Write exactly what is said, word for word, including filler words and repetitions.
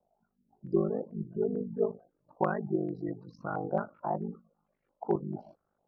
dore ibyo ni byo twagenje dusanga ari ko biri